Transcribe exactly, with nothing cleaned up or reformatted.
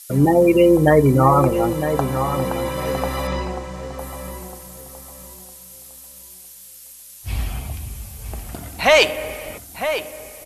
Maybe, maybe not, maybe not. Hey! Hey!